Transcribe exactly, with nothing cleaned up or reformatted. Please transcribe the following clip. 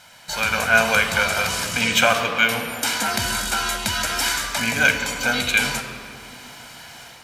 So I don't have like a maybe chocolate boo. Maybe that could them too.